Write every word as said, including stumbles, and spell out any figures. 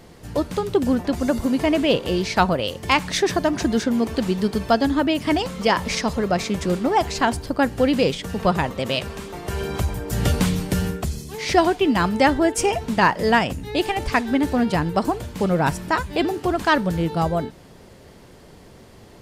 অত্যন্ত গুরুত্বপূর্ণ ভূমিকা নেবে এই শহরে। একশো শতাংশ দূষণমুক্ত বিদ্যুৎ উৎপাদন হবে এখানে, যা শহরবাসীর জন্য এক স্বাস্থ্যকর পরিবেশ উপহার দেবে। শহরটির নাম দেওয়া হয়েছে দ্য লাইন। এখানে থাকবে না কোনো যানবাহন, কোনো রাস্তা এবং কোনো কার্বন নির্গমন।